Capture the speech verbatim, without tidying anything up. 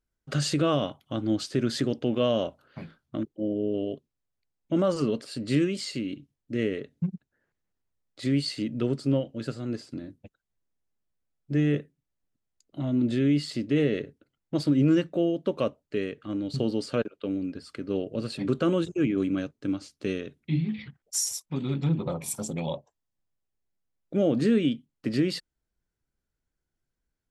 私が、あの、してる仕事が、はい。あの、まあまず私、獣医師で、獣医師、動物のお医者さんですね。で、あの、獣医師で、まあ、その犬猫とかって、あの、想像されると思うんですけど、私、はい。豚の獣医を今やってまして、えー、そう、どどういうことなんですか、それは。もう獣医って獣医師